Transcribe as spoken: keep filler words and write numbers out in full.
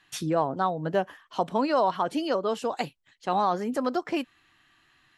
题哦。那我们的好朋友好听友都说，哎，小黄老师你怎么都可以